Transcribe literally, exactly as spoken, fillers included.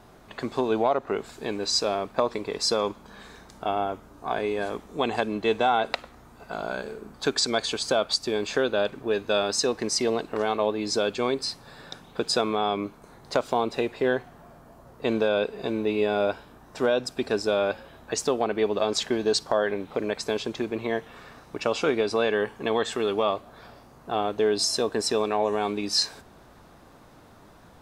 completely waterproof in this uh, Pelican case. So uh, I uh, went ahead and did that. Uh, took some extra steps to ensure that with uh, silicone sealant around all these uh, joints. Put some um, Teflon tape here in the in the uh, threads, because uh, I still want to be able to unscrew this part and put an extension tube in here, which I'll show you guys later, and it works really well. Uh, there's silicone sealant all around these